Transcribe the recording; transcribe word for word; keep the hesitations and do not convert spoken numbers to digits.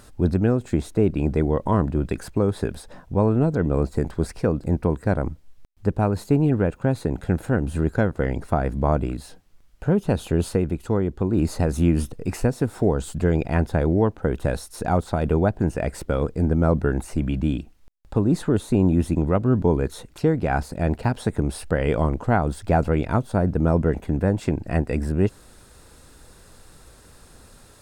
with the military stating they were armed with explosives, while another militant was killed in Tulkarm. The Palestinian Red Crescent confirms recovering five bodies. Protesters say Victoria Police has used excessive force during anti-war protests outside a weapons expo in the Melbourne C B D. Police were seen using rubber bullets, tear gas, and capsicum spray on crowds gathering outside the Melbourne Convention and Exhibition.